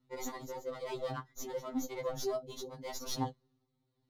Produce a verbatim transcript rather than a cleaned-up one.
Les analitzades de manera aïllada, si no de forma estèreo con su i su context social.